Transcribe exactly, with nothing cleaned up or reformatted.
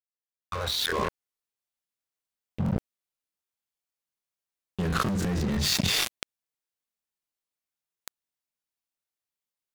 いや、関西人やし。